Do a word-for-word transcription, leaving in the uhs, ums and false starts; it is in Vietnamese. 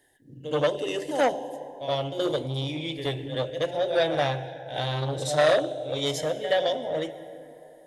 Đồ bóng chủ yếu thích thôi. Còn tôi vẫn duy trì được cái thói quen là à, ngủ sớm, ngủ dậy sớm đi đá bóng hoặc đi